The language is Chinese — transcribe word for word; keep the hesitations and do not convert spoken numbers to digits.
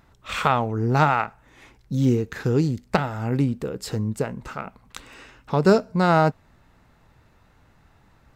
好啦，也可以大力的称赞他。好的，那